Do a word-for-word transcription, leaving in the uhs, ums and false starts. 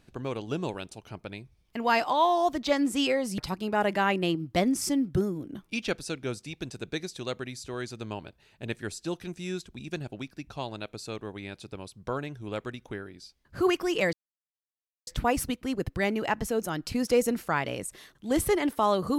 promote a limo rental company, and why all the Gen Zers are talking about a guy named Benson Boone. Each episode goes deep into the biggest celebrity stories of the moment, and if you're still confused, we even have a weekly call-in episode where we answer the most burning celebrity queries. Who Weekly airs twice weekly with brand new episodes on Tuesdays and Fridays. Listen and follow Who